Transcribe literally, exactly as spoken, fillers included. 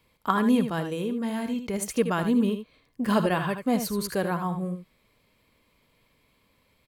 آنے والے معیاری ٹیسٹ کے بارے میں گھبراہٹ محسوس کر رہا ہوں۔